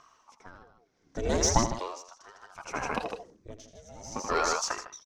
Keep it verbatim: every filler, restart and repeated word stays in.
The next step is to prepare the triangle, which is easy.